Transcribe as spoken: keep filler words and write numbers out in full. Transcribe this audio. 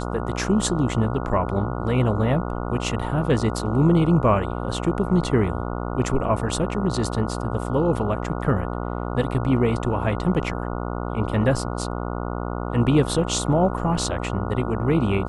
that the true solution of the problem lay in a lamp which should have as its illuminating body a strip of material which would offer such a resistance to the flow of electric current that it could be raised to a high temperature, incandescence, and be of such small cross-section that it would radiate